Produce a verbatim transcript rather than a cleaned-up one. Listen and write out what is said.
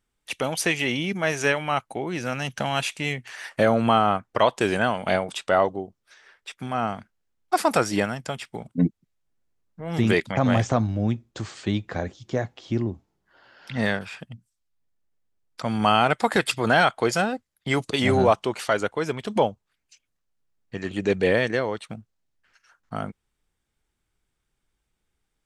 Tipo, é um C G I, mas é uma coisa, né? Então acho que é uma prótese, né? É um, tipo, é algo, tipo uma, uma fantasia, né? Então, tipo, vamos Tem, ver como é tá, que vai. mas tá muito feio, cara. O que que é aquilo? É, achei. Tomara, porque, tipo, né? A coisa. E o, e o Aham. ator que faz a coisa é muito bom. Ele é de D B L, ele é ótimo. Ah,